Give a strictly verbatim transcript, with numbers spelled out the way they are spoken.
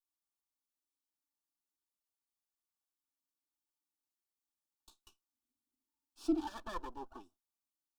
Shida haɗa da bakwai